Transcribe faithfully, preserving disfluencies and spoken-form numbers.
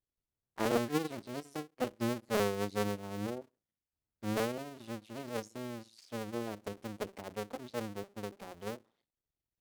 Alors oui, j'utilise cette technique euh, généralement, mais j'utilise aussi souvent la technique des cadeaux. Comme j'aime beaucoup les cadeaux,